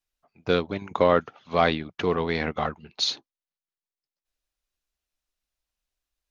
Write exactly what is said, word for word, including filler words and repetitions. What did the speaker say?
The wind god Vayu tore away her garments.